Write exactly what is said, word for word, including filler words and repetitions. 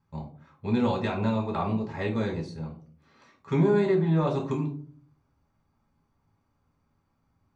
어, 오늘은 어디 안 나가고 남은 거 다 읽어야겠어요. 금요일에 빌려와서 금,